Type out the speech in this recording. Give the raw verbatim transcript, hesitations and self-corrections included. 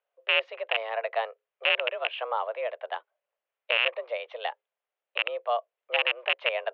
P S സിക്ക് തയ്യാറെടുക്കാൻ ഞാൻ ഒരു വർഷം അവധി എടുത്തതാ. എന്നിട്ടും ജയിച്ചില്ല. ഇനിയിപ്പോ ഞാൻ എന്താ ചെയ്യേണ്ടത്?